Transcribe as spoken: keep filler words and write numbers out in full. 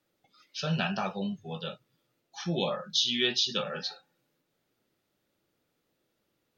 芬兰大公国的库尔基约基的儿子。